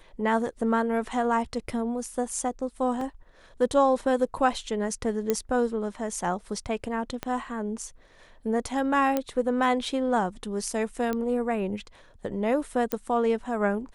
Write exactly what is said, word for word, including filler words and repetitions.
now that the manner of her life to come was thus settled for her, that all further question as to the disposal of herself was taken out of her hands, and that her marriage with the man she loved was so firmly arranged that no further folly of her own